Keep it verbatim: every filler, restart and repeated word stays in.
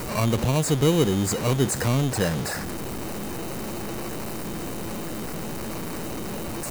on the possibilities of its content.